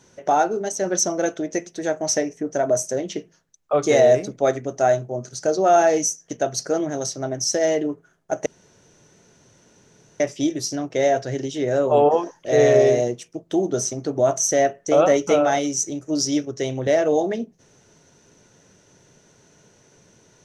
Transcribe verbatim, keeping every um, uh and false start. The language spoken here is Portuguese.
pago, mas tem a versão gratuita que tu já consegue filtrar bastante, Ok. que é, tu pode botar encontros casuais, que tá buscando um relacionamento sério, quer filho, se não quer, a tua religião, Ok. é, tipo, tudo, assim, tu bota, se é, tem, daí tem Aham. mais inclusivo, tem mulher, homem,